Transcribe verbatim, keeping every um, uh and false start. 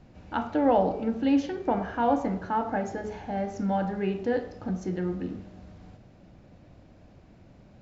After all, inflation from house and car prices has moderated considerably